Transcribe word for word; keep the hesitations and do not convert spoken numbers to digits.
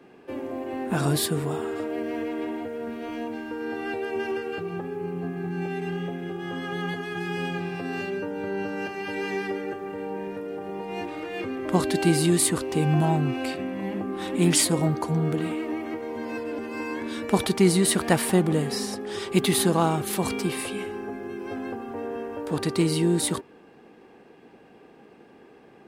à recevoir. Porte tes yeux sur tes manques et ils seront comblés. Porte tes yeux sur ta faiblesse et tu seras fortifié. Porte tes yeux sur